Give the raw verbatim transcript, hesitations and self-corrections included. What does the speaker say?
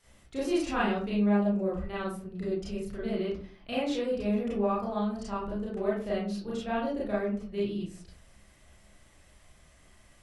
Josie's triumph being rather more pronounced than good taste permitted, Anne Shirley dared her to walk along the top of the board fence which bounded the garden to the east.